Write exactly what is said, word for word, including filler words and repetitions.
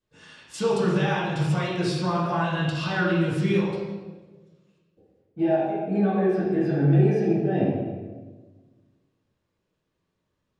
Filter that into fighting this front on an entirely new field. Yeah, you know, it's, a, it's an amazing thing.